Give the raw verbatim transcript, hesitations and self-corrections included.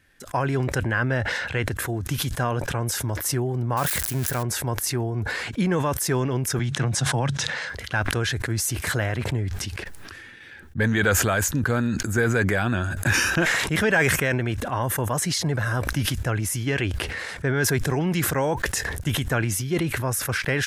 Alle Unternehmen reden von digitaler Transformation, Marketingtransformation, Innovation und so weiter und so fort. Ich glaube, da ist eine gewisse Klärung nötig. Wenn wir das leisten können, sehr, sehr gerne. Ich würde eigentlich gerne damit anfangen. Was ist denn überhaupt Digitalisierung? Wenn man so in die Runde fragt, Digitalisierung, was verstellst